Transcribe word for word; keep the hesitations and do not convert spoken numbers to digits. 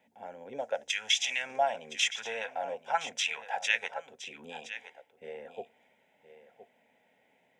あの今からじゅうななねんまえに三宿であのパンチを立ち上げた時に、えー、